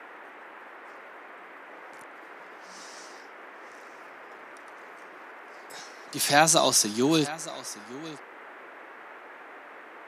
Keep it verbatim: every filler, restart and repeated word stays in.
Die Verse aus der Joel